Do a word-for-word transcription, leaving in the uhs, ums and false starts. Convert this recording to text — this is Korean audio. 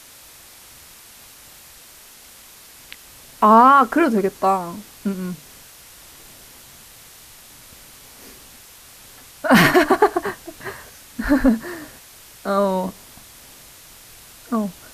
아, 그래도 되겠다. 응, 응. 어, 어.